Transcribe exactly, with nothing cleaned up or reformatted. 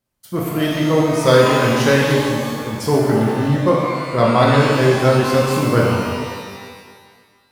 Befriedigung sei die entschädigend entzogene Liebe, der Mangel elterlicher Zuwendung.